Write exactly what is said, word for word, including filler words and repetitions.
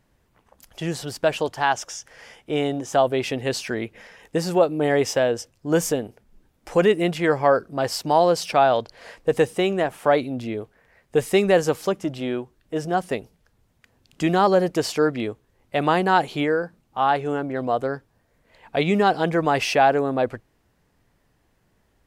to do some special tasks in salvation history. This is what Mary says, "Listen, put it into your heart, my smallest child, that the thing that frightened you, the thing that has afflicted you, is nothing. Do not let it disturb you. Am I not here, I who am your mother? Are you not under my shadow and my protection?